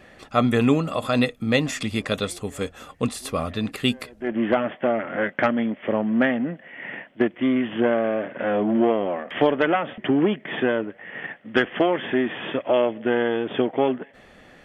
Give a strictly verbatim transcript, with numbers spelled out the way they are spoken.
haben wir nun auch eine menschliche Katastrophe, und zwar den Krieg. The disaster coming from men, that is uh, uh, war. For the last two weeks, uh, the forces of the so-called